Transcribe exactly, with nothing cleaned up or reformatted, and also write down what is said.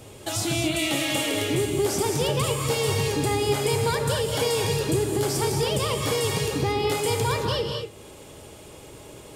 ऋतु सजी रहती गायते मांगीते ऋतु सजी रहती गायते मांगी